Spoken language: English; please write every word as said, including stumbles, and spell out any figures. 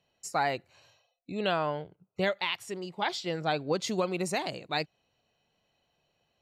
It's like, you know, they're asking me questions like, what you want me to say? Like,